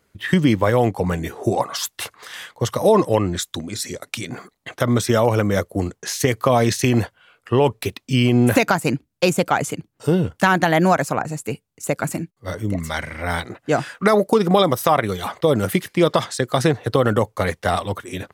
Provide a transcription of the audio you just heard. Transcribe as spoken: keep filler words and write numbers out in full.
hyvin vai onko mennyt huonosti, koska on onnistumisiakin. Tämmöisiä ohjelmia kuin Sekaisin, Locked In. Sekaisin, ei sekaisin. Hmm. Tämä on tälleen nuorisolaisesti sekaisin. Mä ymmärrän. Joo. Nämä on kuitenkin molemmat sarjoja. Toinen on fiktiota, Sekaisin, ja toinen dokkari, tämä Locked In.